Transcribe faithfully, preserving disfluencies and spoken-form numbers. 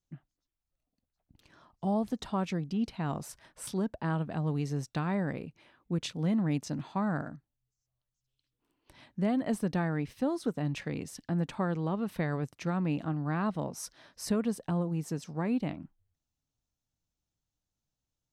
All the tawdry details slip out of Eloise's diary, which Lynn reads in horror. Then, as the diary fills with entries and the torrid love affair with Drummy unravels, so does Eloise's writing.